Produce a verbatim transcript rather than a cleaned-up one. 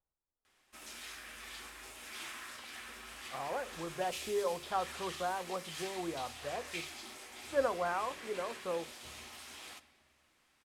Alright, we're back here on Couch Coach Live. Once again, we are back. It's been a while, you know, so